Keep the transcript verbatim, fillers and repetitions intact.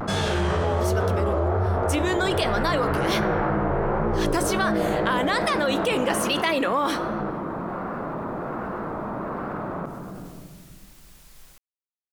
私が決める。自分の意見はないわけ？私はあなたの意見が知りたいの。